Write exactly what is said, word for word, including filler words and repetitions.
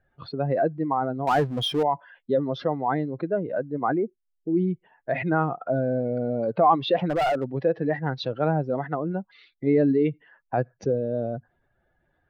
الشخص ده هيقدم على ان هو عايز مشروع، يعمل مشروع معين وكده يقدم عليه، واحنا آه طبعا مش احنا بقى، الروبوتات اللي احنا هنشغلها زي ما احنا قلنا هي اللي ايه هت